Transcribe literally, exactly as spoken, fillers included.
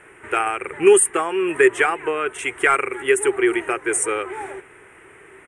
Dar nu stăm degeaba, ci chiar este o prioritate să